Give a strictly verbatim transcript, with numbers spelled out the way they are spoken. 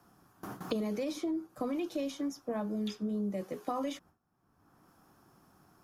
In addition, communications problems mean that the Polish